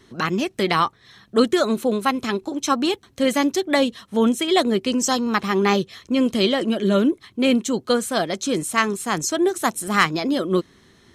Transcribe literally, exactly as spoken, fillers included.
bán hết tới đó. Đối tượng Phùng Văn Thắng cũng cho biết, thời gian trước đây vốn dĩ là người kinh doanh mặt hàng này nhưng thấy lợi nhuận lớn nên chủ cơ sở đã chuyển sang sản xuất nước giặt giả nhãn hiệu nổi.